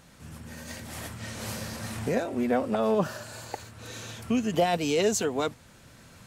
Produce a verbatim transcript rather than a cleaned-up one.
Yeah, we don't know who the daddy is or what